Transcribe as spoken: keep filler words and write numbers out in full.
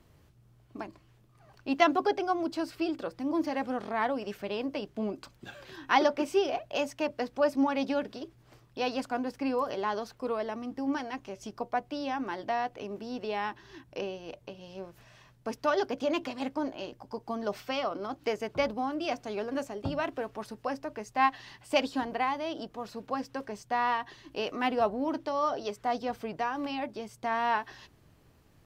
Bueno, y tampoco tengo muchos filtros, tengo un cerebro raro y diferente y punto. A lo que sigue es que después muere Yorkie, y ahí es cuando escribo El lado oscuro de la mente humana, que es psicopatía, maldad, envidia, eh, eh, pues todo lo que tiene que ver con, eh, con, con lo feo, ¿no? Desde Ted Bundy hasta Yolanda Saldívar, pero por supuesto que está Sergio Andrade y por supuesto que está eh, Mario Aburto y está Jeffrey Dahmer y está